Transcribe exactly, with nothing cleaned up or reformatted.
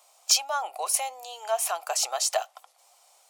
いちまんごせんにんが参加しました。